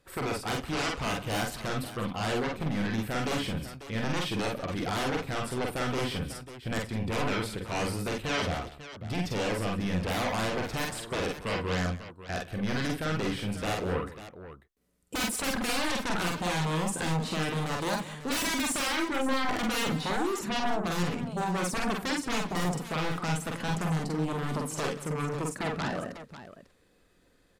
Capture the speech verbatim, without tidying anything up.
for this I P R podcast comes from Iowa Community Foundations, an initiative of the Iowa Council of Foundations, connecting donors to causes they care about. Details on the Endow Iowa Tax Credit Program at community foundations dot org. It's Talk Bailey from I P R News. I'm Charity Neville. Later this hour, we'll learn about James Harlow Biden. He was one of the first white men to fly across the continental United States along with his co-pilot.